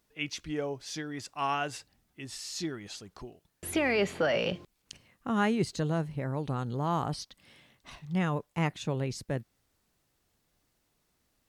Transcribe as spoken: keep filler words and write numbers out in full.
H B O series Oz is seriously cool. Seriously. Oh, I used to love Harold on Lost. Now, actually, spent